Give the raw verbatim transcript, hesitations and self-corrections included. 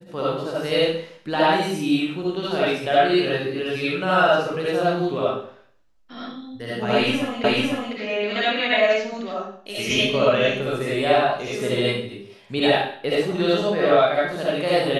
podemos hacer planes y ir juntos a visitarlo y, re- y recibir una sorpresa mutua del país. Buenísimo, país. buenísimo, increíble. Una primera vez mutua. Sí, Excelente. correcto, sería excelente. Mira, es curioso, pero acá en Costa Rica desde